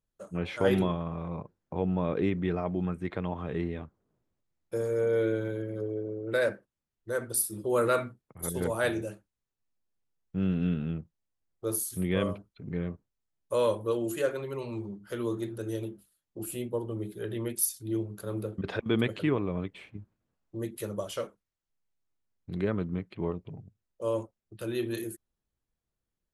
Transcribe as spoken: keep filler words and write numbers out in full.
مش هم عادي. هم ايه بيلعبوا مزيكا نوعها ايه يعني؟ آه... راب. راب، بس اللي هو راب صوته عالي راب. ده. امم بس ف جامد جامد. اه وفي اغاني منهم حلوه جدا يعني. وفي برضه ميك- ريميكس ليهم الكلام ده. بتحب بتبقى ميكي حلو. ولا مالكش فيه؟ ميك انا بعشقه. جامد ميكي برضه. اه انت ليه؟